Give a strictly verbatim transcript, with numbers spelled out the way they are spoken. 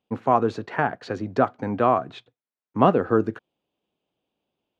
father's attacks as he ducked and dodged. Mother heard the